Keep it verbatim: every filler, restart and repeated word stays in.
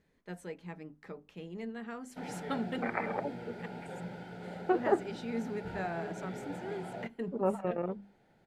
That's like having cocaine in the house for someone who has, who has issues with uh, substances. And uh-huh. so